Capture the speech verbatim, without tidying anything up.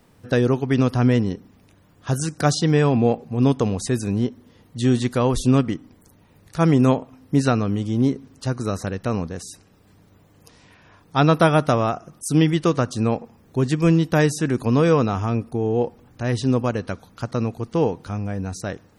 喜びのために恥ずかしめをもものともせずに十字架を忍び、神の御座の右に着座されたのです。あなた方は罪人たちのご自分に対するこのような反抗を耐え忍ばれた方のことを考えなさい。